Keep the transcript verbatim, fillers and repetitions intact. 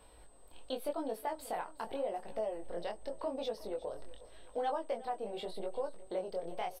Il secondo step sarà aprire la cartella del progetto con Visual Studio Code. Una volta entrati in Visual Studio Code, l'editor di testo